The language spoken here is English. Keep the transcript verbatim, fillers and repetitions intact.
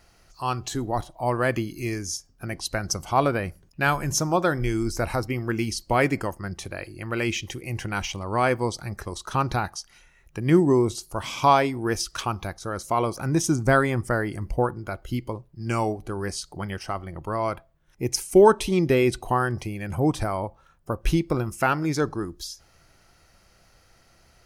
onto what already is an expensive holiday. Now, in some other news that has been released by the government today in relation to international arrivals and close contacts, the new rules for high-risk contacts are as follows, and this is very, very important that people know the risk when you're travelling abroad. It's fourteen days quarantine in hotel for people in families or groups